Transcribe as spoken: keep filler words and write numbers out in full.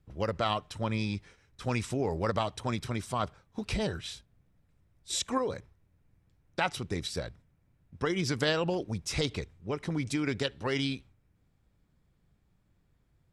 What about twenty twenty-four? What about twenty twenty-five? Who cares? Screw it. That's what they've said. Brady's available. We take it. What can we do to get Brady